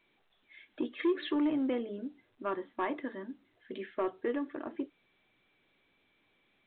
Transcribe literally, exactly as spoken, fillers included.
Die Kriegsschule in Berlin war des Weiteren für die Fortbildung von Offizieren